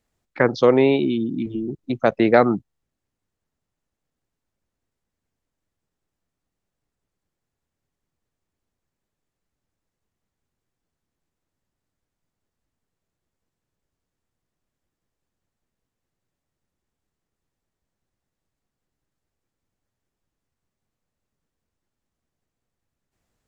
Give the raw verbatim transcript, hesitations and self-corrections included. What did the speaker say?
cansón y, y, y fatigante.